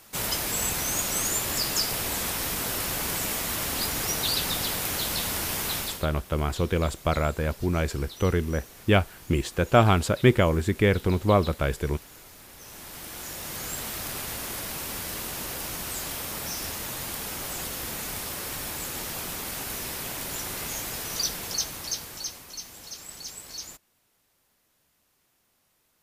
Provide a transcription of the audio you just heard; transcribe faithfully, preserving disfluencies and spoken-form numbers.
Ottamaan sotilasparaateja Punaiselle torille ja mistä tahansa, mikä olisi kertonut valtataistelun.